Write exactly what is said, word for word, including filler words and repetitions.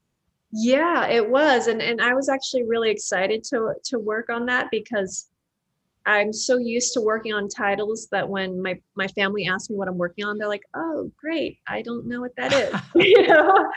Yeah, it was, and and I was actually really excited to to work on that because I'm so used to working on titles that when my my family asks me what I'm working on, they're like, "Oh, great. I don't know what that is." You know?